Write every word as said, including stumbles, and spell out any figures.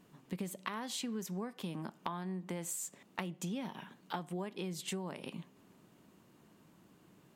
Because as she was working on this idea of what is joy,